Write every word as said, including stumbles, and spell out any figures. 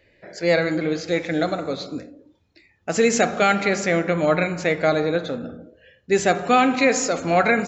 శ్రీ అరవిందుల విశ్లేషణలో మనకు వస్తుంది. అసలు ఈ సబ్ కాన్షియస్ ఏమిటో మోడర్న్ సైకాలజీలో చూద్దాం. The sub conscious of modern